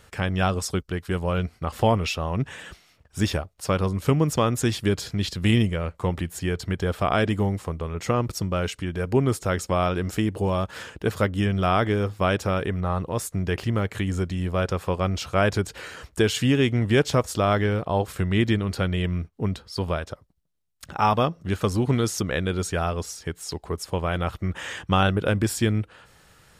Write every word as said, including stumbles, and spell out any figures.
keinen Jahresrückblick, wir wollen nach vorne schauen. Sicher, zwanzig fünfundzwanzig wird nicht weniger kompliziert mit der Vereidigung von Donald Trump zum Beispiel, der Bundestagswahl im Februar, der fragilen Lage weiter im Nahen Osten, der Klimakrise, die weiter voranschreitet, der schwierigen Wirtschaftslage auch für Medienunternehmen und so weiter. Aber wir versuchen es zum Ende des Jahres, jetzt so kurz vor Weihnachten, mal mit ein bisschen